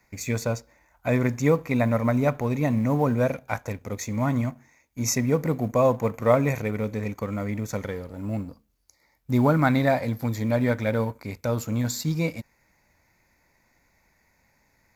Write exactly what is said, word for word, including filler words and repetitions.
infecciosas, advirtió que la normalidad podría no volver hasta el próximo año y se vio preocupado por probables rebrotes del coronavirus alrededor del mundo. De igual manera, el funcionario aclaró que Estados Unidos sigue en